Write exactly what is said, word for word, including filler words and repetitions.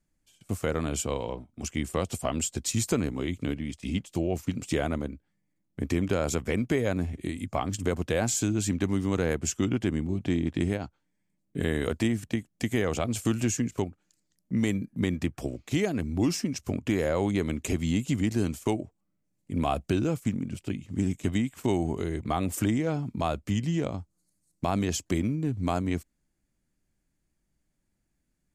forfatternes og måske først og fremmest statisterne, må ikke nødvendigvis de helt store filmstjerner, men, men dem, der er altså vandbærende i branchen, være på deres side og sige, at vi må da beskytte dem imod det, det her. Øh, og det, det, det kan jeg jo sagtens følge det synspunkt. Men, men det provokerende modsynspunkt, det er jo, jamen kan vi ikke i virkeligheden få en meget bedre filmindustri? Kan vi ikke få øh, mange flere, meget billigere, meget mere spændende, meget mere